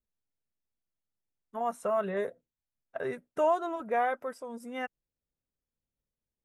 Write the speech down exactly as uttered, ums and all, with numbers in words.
Nossa, olha, em todo lugar, porçãozinha.